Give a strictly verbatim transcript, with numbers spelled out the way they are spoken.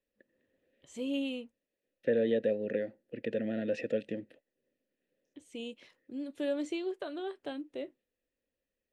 Sí, Pero ya te aburrió, porque tu hermana lo hacía todo el tiempo. sí, mm, pero me sigue gustando bastante.